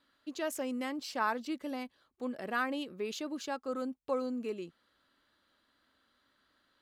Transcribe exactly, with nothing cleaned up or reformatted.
राणीच्या सैन्यान शार जिखलें पूण राणी वेशभूषा करून पळून गेली.